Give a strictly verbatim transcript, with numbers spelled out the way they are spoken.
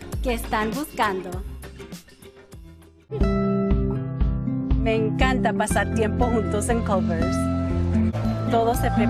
¿Qué están buscando? Me encanta pasar tiempo juntos en Culver's. Todo se prepara.